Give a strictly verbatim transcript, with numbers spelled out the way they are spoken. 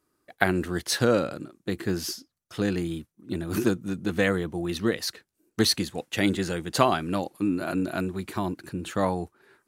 and return, because clearly, you know, the, the, the variable is risk. Risk is what changes over time, not and, and, and we can't control